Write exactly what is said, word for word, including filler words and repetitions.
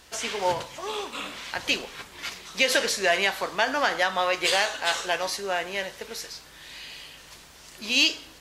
Así como ¡oh! Antiguo. Y eso que ciudadanía formal nomás, ya vamos a llegar a la no ciudadanía en este proceso. Y